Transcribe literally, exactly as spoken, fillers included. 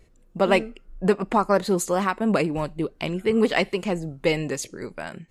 But, like, mm. the apocalypse will still happen, but he won't do anything, which I think has been disproven.